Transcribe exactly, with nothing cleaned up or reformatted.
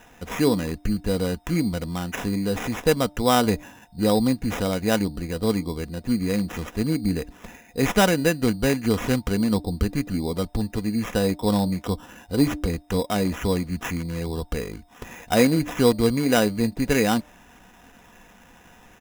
Peter Timmermans, il sistema attuale di aumenti salariali obbligatori governativi è insostenibile e sta rendendo il Belgio sempre meno competitivo dal punto di vista economico rispetto ai suoi vicini europei. A inizio duemilaventitré anche